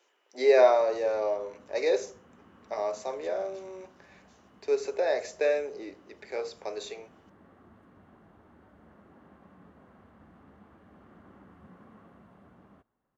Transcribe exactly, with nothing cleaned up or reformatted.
Yeah, yeah. I guess uh, Samyang, to a certain extent, it, it becomes punishing.